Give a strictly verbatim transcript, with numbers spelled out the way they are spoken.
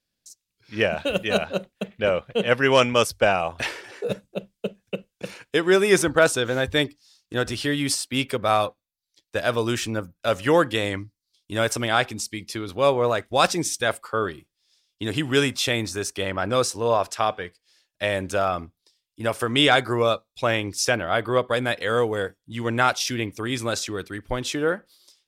Yeah, yeah. No, everyone must bow. It really is impressive. And I think, you know, to hear you speak about the evolution of, of your game, you know, it's something I can speak to as well. We're like watching Steph Curry, you know, he really changed this game. I know it's a little off topic. And, um, you know, for me, I grew up playing center. I grew up right in that era where you were not shooting threes unless you were a three-point shooter.